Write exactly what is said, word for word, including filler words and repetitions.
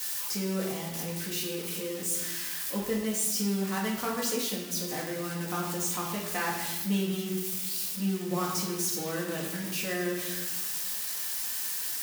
too, and I appreciate his openness to having conversations with everyone about this topic that maybe you want to explore but aren't sure